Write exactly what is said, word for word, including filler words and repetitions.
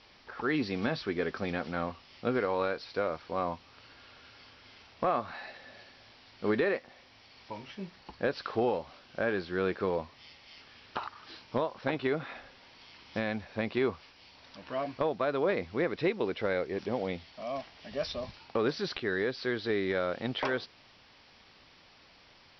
crazy mess we got to clean up now. Look at all that stuff. Wow. Wow. We did it. Function? That's cool. That is really cool. Well, thank you. And thank you. No problem. Oh, by the way, we have a table to try out yet, don't we? Oh, I guess so. Oh, this is curious. There's a uh, interest